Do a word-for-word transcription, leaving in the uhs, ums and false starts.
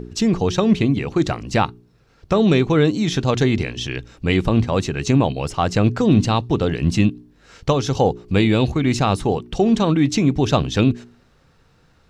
进口商品也会涨价。当美国人意识到这一点时，美方挑起的经贸摩擦将更加不得人心。到时候美元汇率下挫，通胀率进一步上升，